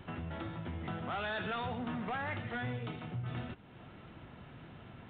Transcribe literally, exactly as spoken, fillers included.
by that lone black train.